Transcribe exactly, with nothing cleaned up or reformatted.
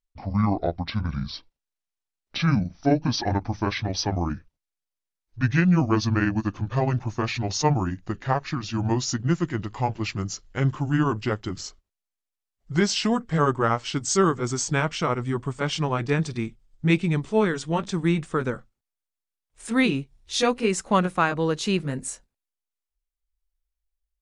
career opportunities. two. Focus on a professional summary. Begin your resume with a compelling professional summary that captures your most significant accomplishments and career objectives. This short paragraph should serve as a snapshot of your professional identity, making employers want to read further. three. Showcase quantifiable achievements.